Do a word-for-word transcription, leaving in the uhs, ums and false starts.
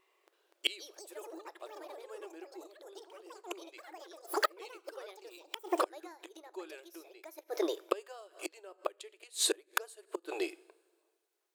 ఈ వజ్రపు అద్భుతమైన మెరుపు పైగా ఇది నా బడ్జెట్ కి సరిగ్గా సరిపోతుంది.